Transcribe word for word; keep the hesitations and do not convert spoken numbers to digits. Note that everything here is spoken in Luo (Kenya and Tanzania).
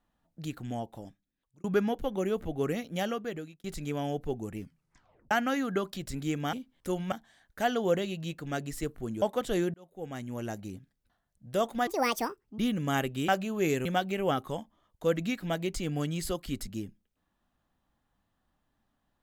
gik moko. Grube mopogore opogore nyalo bedo gi kit ngima mopogore. Dhano yudo kit ngima thum kaluwore gi gik ma gisepuonjore, moko to yudo kuom anyuolagi. Dhok ma giwacho, din margi, ma giwero, ma girwako, kod gik ma gitimo nyiso kitgi.